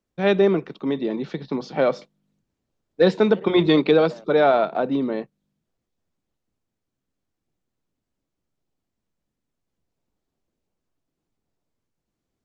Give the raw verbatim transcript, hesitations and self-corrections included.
هي دايما كانت كوميديا، يعني دي فكره المسرحيه اصلا، زي ستاند اب كوميديان كده بس بطريقه قديمه يعني.